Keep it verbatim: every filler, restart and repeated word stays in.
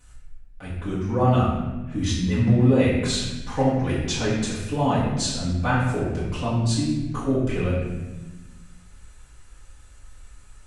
A good runner, whose nimble legs promptly take to flight and baffle the clumsy corpulent.